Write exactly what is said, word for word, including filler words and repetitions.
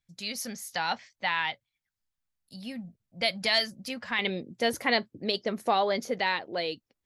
do some stuff that you that does do kind of does kind of make them fall into that like